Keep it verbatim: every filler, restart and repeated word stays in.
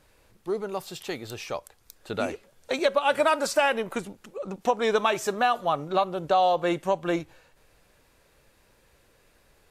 Ruben Loftus-Cheek is a shock today. Yeah, yeah, but I can understand him because probably the Mason Mount one, London Derby, probably...